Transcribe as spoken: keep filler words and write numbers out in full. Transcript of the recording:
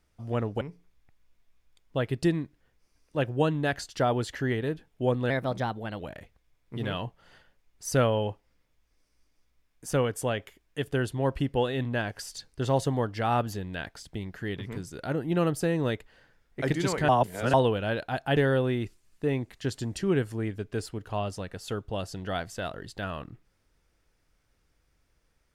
went away. Like it didn't, like one Next job was created, one Laravel job went away, you mm-hmm. know? So, so it's like, if there's more people in Next, there's also more jobs in Next being created. Mm-hmm. Cause I don't, you know what I'm saying? Like it I could just kind of yeah. follow it. I, I, I rarely think just intuitively that this would cause like a surplus and drive salaries down.